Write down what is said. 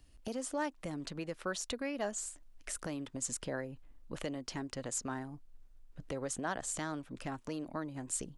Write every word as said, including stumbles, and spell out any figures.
"It is like them to be the first to greet us," exclaimed Missus Carey, with an attempt at a smile. But there was not a sound from Kathleen or Nancy.